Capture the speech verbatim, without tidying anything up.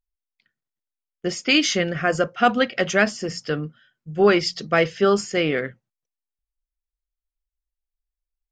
The station has a public address system voiced by Phil Sayer.